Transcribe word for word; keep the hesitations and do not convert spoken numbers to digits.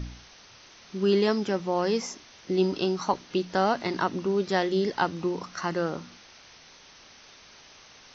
William Jervois, Lim Eng Hock Peter, and Abdul Jalil Abdul Kadir.